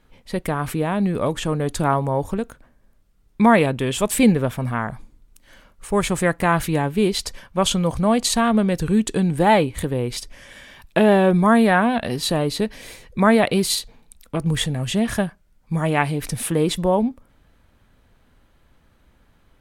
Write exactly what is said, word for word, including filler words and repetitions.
zei Kavia, nu ook zo neutraal mogelijk. Marja dus, wat vinden we van haar? Voor zover Kavia wist, was ze nog nooit samen met Ruud een wij geweest. Uh, Marja, zei ze, Marja is... Wat moest ze nou zeggen? Marja heeft een vleesboom.